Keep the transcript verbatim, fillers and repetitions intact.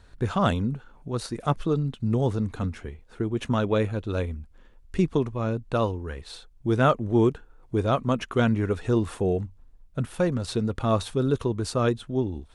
Behind was the upland northern country through which my way had lain, peopled by a dull race, without wood, without much grandeur of hill form, and famous in the past for little besides wolves.